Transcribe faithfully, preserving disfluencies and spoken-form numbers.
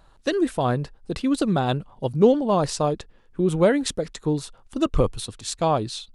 Then we find that he was a man of normal eyesight who was wearing spectacles for the purpose of disguise.